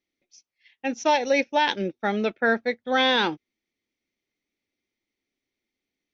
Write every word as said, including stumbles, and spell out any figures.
and slightly flattened from the perfect round.